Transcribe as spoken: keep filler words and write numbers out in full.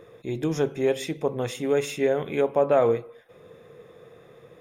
Jej duże piersi podnosiły się i opadały.